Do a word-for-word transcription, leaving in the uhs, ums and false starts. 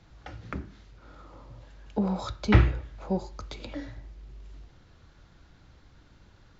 ух ты пух ты